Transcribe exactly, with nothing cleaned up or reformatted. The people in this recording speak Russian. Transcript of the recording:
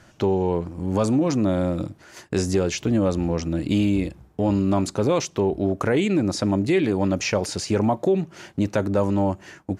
что возможно сделать, что невозможно. И он нам сказал, что у Украины, на самом деле, он общался с Ермаком не так давно, у